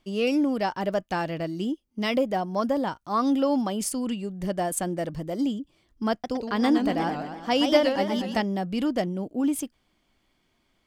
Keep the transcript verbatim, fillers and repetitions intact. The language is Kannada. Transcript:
ಏಳುನೂರ ಅರವತ್ತಾರರಲ್ಲಿ ನಡೆದ ಮೊದಲ ಆಂಗ್ಲೋ-ಮೈಸೂರು ಯುದ್ಧದ ಸಂದರ್ಭದಲ್ಲಿ ಮತ್ತು ಅನಂತರ ಹೈದರ್ ಅಲಿ ತನ್ನ ಬಿರುದನ್ನು ಉಳಿಸಿಕೊಂಡಿದ್ದನು.